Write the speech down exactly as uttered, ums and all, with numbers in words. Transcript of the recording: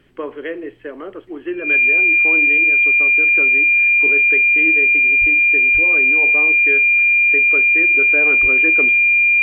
C'est pas vrai nécessairement, parce qu'aux îles de la Madeleine, ils font une ligne à soixante-neuf K V pour respecter l'intégrité du territoire. Et nous, on pense que c'est possible de faire un projet comme ça